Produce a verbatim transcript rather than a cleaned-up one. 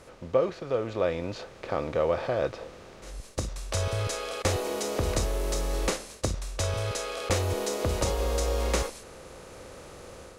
Both of those lanes can go ahead.